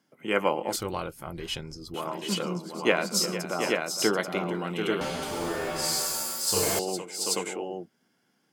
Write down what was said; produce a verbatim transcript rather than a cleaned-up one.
You have also a lot of foundations as well. So yeah, it's, yeah, it's about yeah, directing your money towards social, social